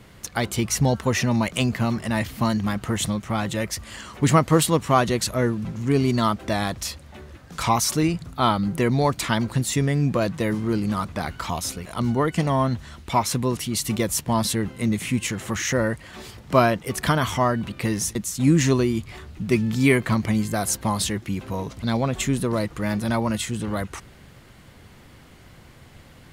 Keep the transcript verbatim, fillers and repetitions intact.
I take a small portion of my income and I fund my personal projects, which my personal projects are really not that costly. Um, they're more time consuming, but they're really not that costly. I'm working on possibilities to get sponsored in the future for sure, but it's kind of hard because it's usually the gear companies that sponsor people, and I want to choose the right brands and I want to choose the right